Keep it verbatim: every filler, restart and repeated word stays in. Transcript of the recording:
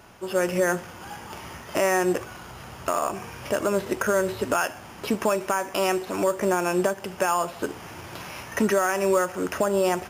right here, and uh, that limits the currents to about two point five amps. I'm working on an inductive ballast that can draw anywhere from twenty amps